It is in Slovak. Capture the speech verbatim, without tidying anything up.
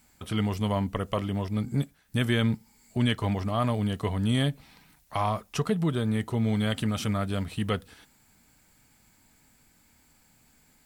možno vám prepadli, možno, neviem, u niekoho možno áno, u niekoho nie. A čo keď bude niekomu, nejakým našim nádejam chýbať?